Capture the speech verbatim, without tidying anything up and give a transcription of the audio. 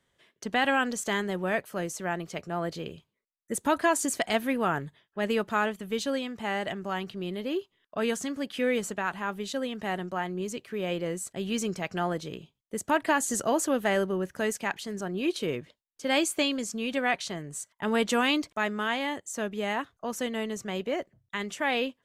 to better understand their workflows surrounding technology. This podcast is for everyone, whether you're part of the visually impaired and blind community, or you're simply curious about how visually impaired and blind music creators are using technology. This podcast is also available with closed captions on YouTube. Today's theme is New Directions, and we're joined by Maya Saubière, also known as Maybit, and Trey,